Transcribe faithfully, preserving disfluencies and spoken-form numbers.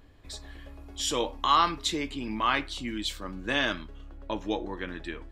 So I'm taking my cues from them of what we're going to do.